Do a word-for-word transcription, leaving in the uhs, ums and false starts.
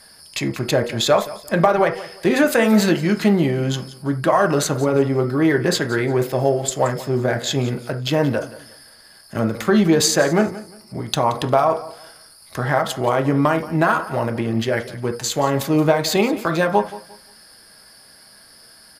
to protect yourself. And by the way, these are things that you can use regardless of whether you agree or disagree with the whole swine flu vaccine agenda. Now, in the previous segment, we talked about perhaps why you might not want to be injected with the swine flu vaccine. For example,